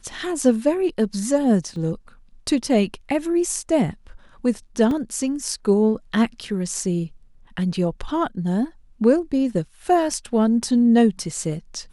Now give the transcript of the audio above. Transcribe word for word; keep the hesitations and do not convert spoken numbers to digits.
has a very absurd look to take every step with dancing school accuracy, and your partner will be the first one to notice it.